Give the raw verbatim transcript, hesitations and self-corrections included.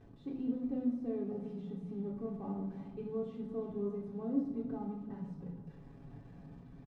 She even turned service he should see her profile in what she thought was its most becoming aspect.